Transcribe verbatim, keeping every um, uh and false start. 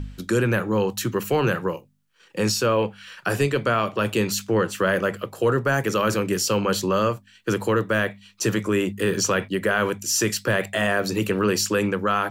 good in that role to perform that role. And so I think about like in sports, right? Like a quarterback is always going to get so much love because a quarterback typically is like your guy with the six pack abs and he can really sling the rock.